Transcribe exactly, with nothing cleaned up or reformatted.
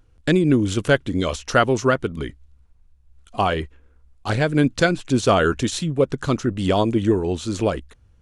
Any news affecting us travels rapidly. I, I have an intense desire to see what the country beyond the Urals is like.